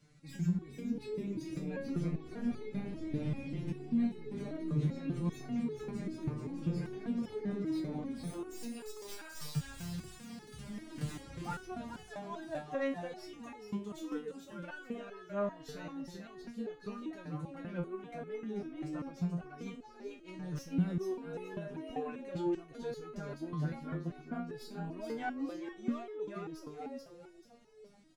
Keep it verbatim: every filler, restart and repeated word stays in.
treinta y cinco minutos realizamos aquí la crónica de compañera Verónica Méndez, que está pasando por ahí en el Senado de la República. Escuchan ustedes ahorita la voz de Gerardo Fernández Noroña, y hoy lo que les